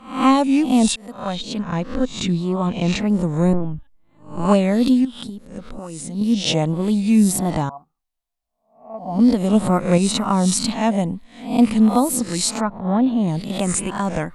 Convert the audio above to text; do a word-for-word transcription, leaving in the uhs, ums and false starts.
Have you answered the question I put to you on entering the room? Where do you keep the poison you generally use, madame? Madame de Villefort raised her arms to heaven, and convulsively struck one hand against the other.